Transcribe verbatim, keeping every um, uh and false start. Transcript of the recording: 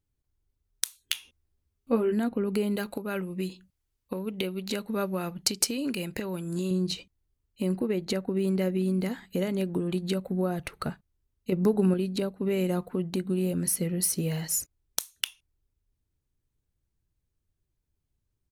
Olunaku lugenda kuba lubi. Obudde bujja kuba bwa butiti ng'empewo nnyingi. Enkuba ejja kubindabinda era n'eggulu lijja kubwatuka. Ebbugumu lijja kubeera ku diguli emu Celsius.